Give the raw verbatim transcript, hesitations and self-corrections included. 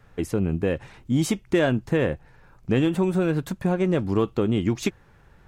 있었는데 이십 대한테 내년 총선에서 투표하겠냐 물었더니 육십